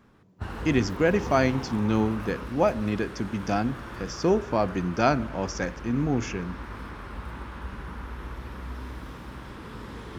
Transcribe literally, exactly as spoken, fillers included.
It is gratifying to know that what needed to be done has so far been done or set in motion.